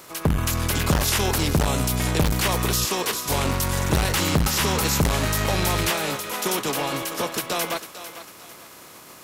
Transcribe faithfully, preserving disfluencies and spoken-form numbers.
You got a shorty one, in the club with the shortest one. Nighty, shortest one, on my mind, you're the one, crocodile back.